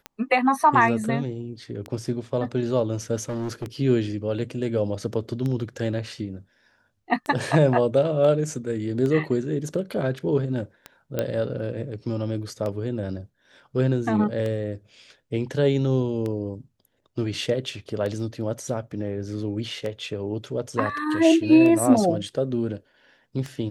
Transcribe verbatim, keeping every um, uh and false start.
internacionais, né? Exatamente. Eu consigo falar pra eles, ó, lançar essa música aqui hoje. Olha que legal, mostra pra todo mundo que tá aí na China. É mó da hora isso daí. É a mesma coisa eles pra cá. Tipo, ô Renan. É, é, é que meu nome é Gustavo Renan, né? Ô Renanzinho, Aham. é, entra aí no, no WeChat, que lá eles não têm WhatsApp, né? Eles usam o WeChat, é outro WhatsApp, porque a Ah, é China é, nossa, uma mesmo. ditadura. Enfim.